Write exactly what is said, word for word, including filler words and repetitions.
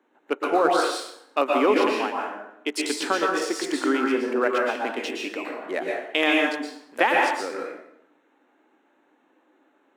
the course of the ocean liner, it's to turn it six degrees in the direction I think it should be going. Yeah. And that's good.